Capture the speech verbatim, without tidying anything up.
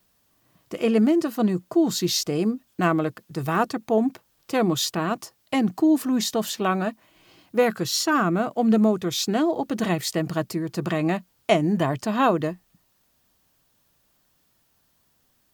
De elementen van uw koelsysteem, namelijk de waterpomp, thermostaat en koelvloeistofslangen, werken samen om de motor snel op bedrijfstemperatuur te brengen en daar te houden.